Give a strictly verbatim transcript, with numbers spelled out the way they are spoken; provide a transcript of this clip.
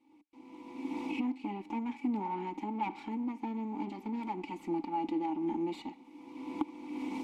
یاد گرفتم وقتی ناراحتم لبخند بزنم و اجازه ندم کسی متوجه درونم بشه.